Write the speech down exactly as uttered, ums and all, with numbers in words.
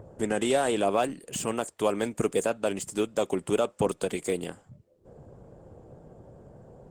Mineria i la vall són actualment propietat de l'Institut de Cultura Porto-riquenya.